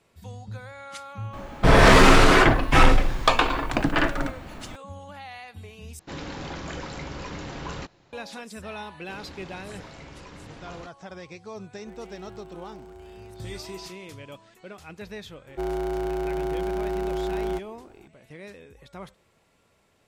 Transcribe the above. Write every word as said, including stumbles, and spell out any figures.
Hola Sánchez, hola Blas, ¿qué tal? ¿Qué tal? Buenas tardes, qué contento te noto, Truán. Sí, sí, sí, pero bueno, antes de eso, eh, la canción empezaba diciendo Sayo y parecía que estabas